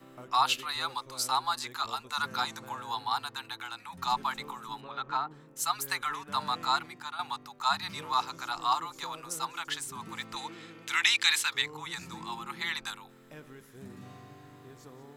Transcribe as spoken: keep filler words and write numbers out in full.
ಆಶ್ರಯ ಮತ್ತು ಸಾಮಾಜಿಕ ಅಂತರ ಕಾಯ್ದುಕೊಳ್ಳುವ ಮಾನದಂಡಗಳನ್ನು ಕಾಪಾಡಿಕೊಳ್ಳುವ ಮೂಲಕ ಸಂಸ್ಥೆಗಳು ತಮ್ಮ ಕಾರ್ಮಿಕರ ಮತ್ತು ಕಾರ್ಯನಿರ್ವಾಹಕರ ಆರೋಗ್ಯವನ್ನು ಸಂರಕ್ಷಿಸುವ ಕುರಿತು ದೃಢೀಕರಿಸಬೇಕು ಎಂದು ಅವರು ಹೇಳಿದರು.